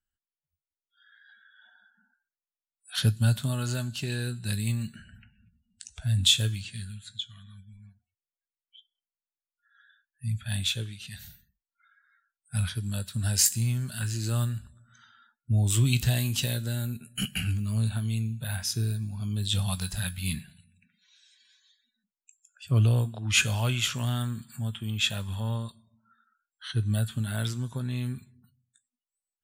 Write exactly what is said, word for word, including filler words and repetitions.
خدمتتون عرضم که در این پنج شبی که این پنج شبی که در خدمتتون هستیم عزیزان موضوعی تعیین کردن به نام همین بحث مهم جهاد تبیین که حالا گوشه هایش رو هم ما تو این شبها خدمتتون عرض میکنیم